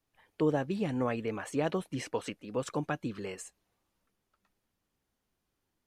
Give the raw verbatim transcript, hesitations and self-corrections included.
Todavía no hay demasiados dispositivos compatibles.